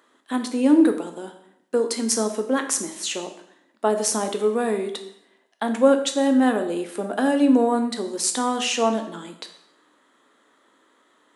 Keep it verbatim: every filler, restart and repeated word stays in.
And the younger brother built himself a blacksmith's shop by the side of a road, and worked there merrily from early morn till the stars shone at night.